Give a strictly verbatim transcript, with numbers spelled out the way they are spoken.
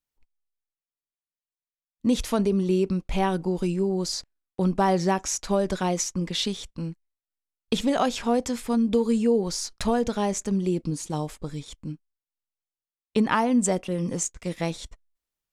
Nicht von dem Leben Père Goriots und Balzacs tolldreisten Geschichten. Ich will euch heute von Doriots tolldreistem Lebenslauf berichten. In allen Sätteln ist gerecht,